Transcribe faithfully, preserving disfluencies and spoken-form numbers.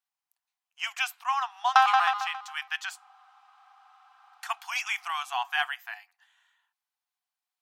You've just thrown a monkey wrench into it that just completely throws off everything.